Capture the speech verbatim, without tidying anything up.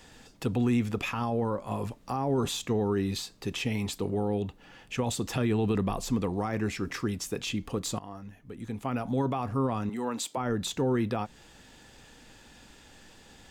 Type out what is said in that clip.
to believe the power of our stories to change the world. She'll also tell you a little bit about some of the writers' retreats that she puts on. But you can find out more about her on your inspired story dot com.